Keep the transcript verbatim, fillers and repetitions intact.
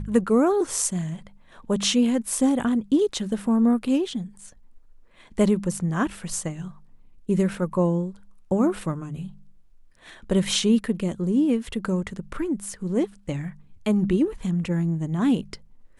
The girl said what she had said on each of the former occasions, that it was not for sale, either for gold or for money. But if she could get leave to go to the prince who lived there and be with him during the night,